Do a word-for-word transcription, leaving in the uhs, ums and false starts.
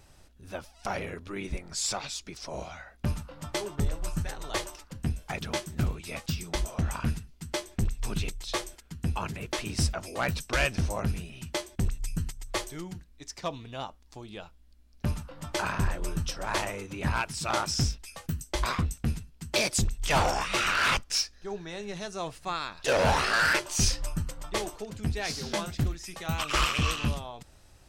the fire-breathing sauce before. Oh man, what's that like? I don't know yet, you moron. Put it on a piece of white bread for me. Dude, it's coming up for ya. I will try the hot sauce. Ah, it's too hot! Yo man, your head's on fire. Too hot! Yo, Cole two Jack, yo, why don't you go to Seeker Island and um